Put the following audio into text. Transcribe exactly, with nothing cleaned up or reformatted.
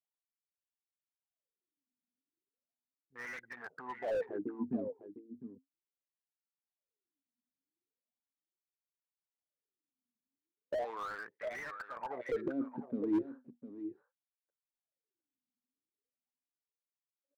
يقول لك دي مخوجة وحدوتة وحدوتة. أيوة، طب إيه أكتر حاجة بتحبها في الطبيخ؟ في الطبيخ